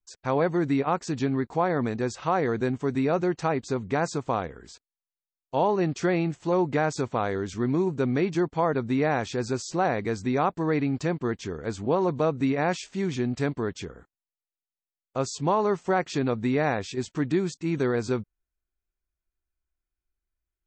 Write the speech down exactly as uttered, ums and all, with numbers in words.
however the oxygen requirement is higher than for the other types of gasifiers. All entrained flow gasifiers remove the major part of the ash as a slag as the operating temperature is well above the ash fusion temperature. A smaller fraction of the ash is produced either as a